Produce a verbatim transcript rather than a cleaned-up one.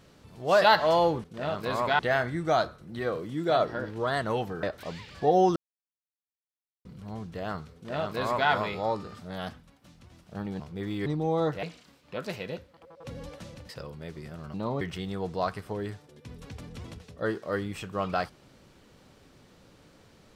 What? Shut oh, damn, this guy. Damn, you got, yo, you got ran over. A boulder. Oh, damn. Yeah, damn, this oh, got me. Yeah. I don't even know. Maybe you're anymore. Okay. Do you have to hit it? So, maybe, I don't know. No, your genie will block it for you. Or, or you should run back.